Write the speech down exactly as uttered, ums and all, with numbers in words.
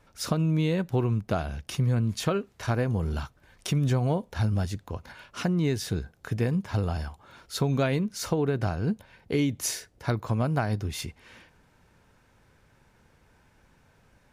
선미의 보름달, 김현철 달의 몰락, 김정호 달맞이꽃, 한예슬 그댄 달라요, 송가인 서울의 달, 에이트 달콤한 나의 도시.